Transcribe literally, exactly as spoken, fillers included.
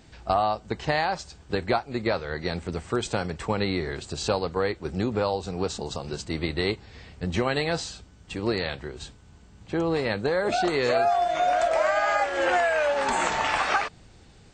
Uh, the cast, they've gotten together again for the first time in twenty years to celebrate with new bells and whistles on this D V D. And joining us, Julie Andrews. Julie Andrews, there she is.